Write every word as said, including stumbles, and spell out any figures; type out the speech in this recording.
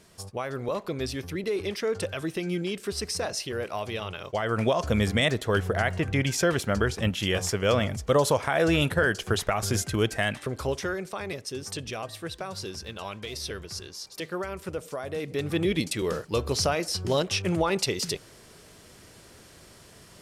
Wyvern Welcome is your three-day intro to everything you need for success here at Aviano. Wyvern Welcome is mandatory for active duty service members and G S civilians, but also highly encouraged for spouses to attend. From culture and finances to jobs for spouses and on-base services. Stick around for the Friday Benvenuti tour, local sites, lunch, and wine tasting.